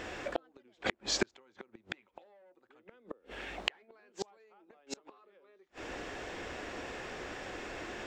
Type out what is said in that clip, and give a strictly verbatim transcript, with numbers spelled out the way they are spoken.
All the newspapers. This story's going to be big all over the country. Remember, gangland sling, lips of